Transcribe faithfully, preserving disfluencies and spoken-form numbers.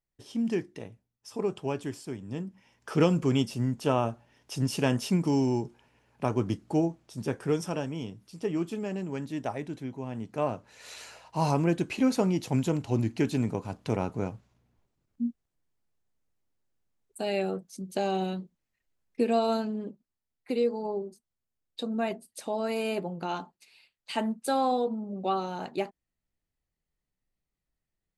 힘들 때 서로 도와줄 수 있는 그런 분이 진짜 진실한 친구라고 믿고, 진짜 그런 사람이 진짜 요즘에는 왠지 나이도 들고 하니까 아, 아무래도 필요성이 점점 더 느껴지는 것 같더라고요. 맞아요. 진짜 그런, 그리고 정말 저의 뭔가 단점과